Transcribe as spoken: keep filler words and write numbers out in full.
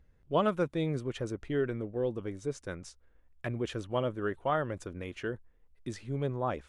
One of the things which has appeared in the world of existence, and which is one of the requirements of nature, is human life.